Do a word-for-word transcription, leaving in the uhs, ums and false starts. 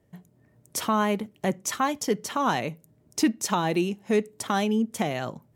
tied a tighter tie to tidy her tiny tail.